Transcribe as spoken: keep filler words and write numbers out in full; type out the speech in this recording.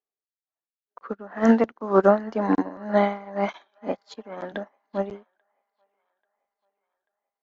Ku ruhande rw'u Burundi mu ntara ya Kirundo muri